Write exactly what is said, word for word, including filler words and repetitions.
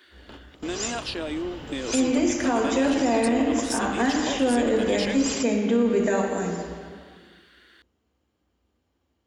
In this culture, parents are unsure if their kids can do without one.